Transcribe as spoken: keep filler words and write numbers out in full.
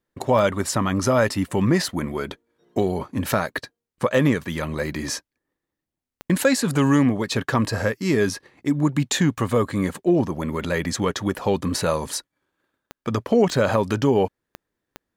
inquired with some anxiety for Miss Winwood, or, in fact, for any of the young ladies. In face of the rumour which had come to her ears, it would be too provoking if all the Winwood ladies were to withhold themselves. But the porter held the door,